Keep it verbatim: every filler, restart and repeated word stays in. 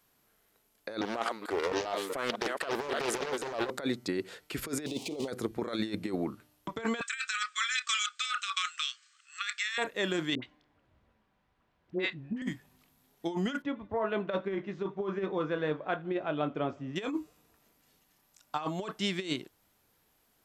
Elle marque la fin des calvaires des élèves de la localité qui faisaient des kilomètres pour rallier Géoul. On permettrait de rappeler que le taux d'abandon, naguère élevé, est dû aux multiples problèmes d'accueil qui se posaient aux élèves admis à l'entrée en sixième, a motivé